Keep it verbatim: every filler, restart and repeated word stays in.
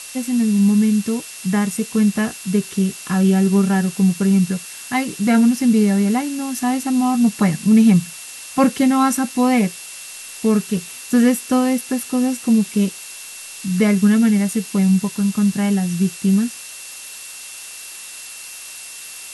en algún momento darse cuenta de que había algo raro, como por ejemplo, ay, veámonos en video y él, ay, no, sabes, amor, no puedo. Un ejemplo, ¿por qué no vas a poder? ¿Por qué? Entonces, todas estas cosas como que de alguna manera se fue un poco en contra de las víctimas